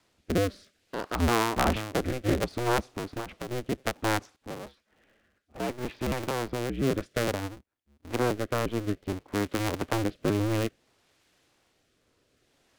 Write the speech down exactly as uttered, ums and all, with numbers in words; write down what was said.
Plus máš podniky osmnáct plus, máš podniky patnáct plus. A když si někdo založí restaurant, kde zakáže děti kvůli tomu, aby tam dospělí měli